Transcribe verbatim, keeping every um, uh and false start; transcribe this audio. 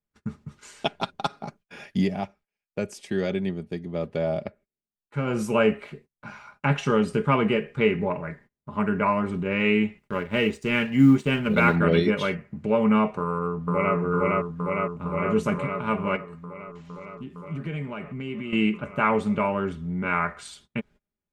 Yeah, that's true. I didn't even think about that. Because like extras, they probably get paid what, like a hundred dollars a day for like, hey, stand you stand in the Minimum background and get wage. like blown up or whatever, whatever, whatever. Uh, just like have like you're getting like maybe a thousand dollars max.